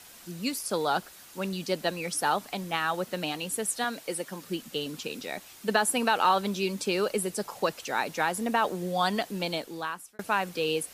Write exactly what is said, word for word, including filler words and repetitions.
used to look when you did them yourself, and now with the Mani system is a complete game changer. The best thing about Olive and June too is it's a quick dry. Dries in about one minute, lasts for five days.